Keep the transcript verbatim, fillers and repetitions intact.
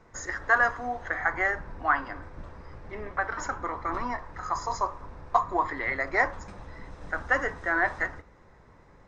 بس اختلفوا في حاجات معينة. إن المدرسة البريطانية تخصصت أقوى في العلاجات، فابتدت